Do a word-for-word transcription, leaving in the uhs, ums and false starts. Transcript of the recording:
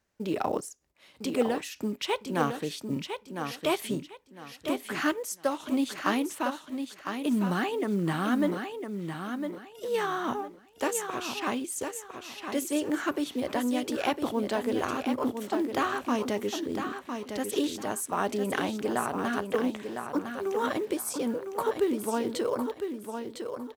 Die aus. Die gelöschten Chatnachrichten. Steffi, du kannst doch nicht einfach in meinem Namen. Ja, das war scheiße. Deswegen habe ich mir dann ja die App runtergeladen und von da weitergeschrieben, dass ich das war, die ihn eingeladen hat und nur ein bisschen kuppeln wollte und